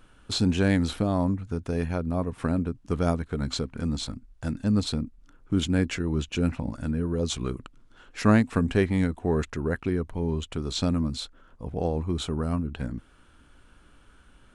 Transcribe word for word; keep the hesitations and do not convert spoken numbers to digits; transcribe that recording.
Saint James found that they had not a friend at the Vatican except Innocent, and Innocent, whose nature was gentle and irresolute, shrank from taking a course directly opposed to the sentiments of all who surrounded him.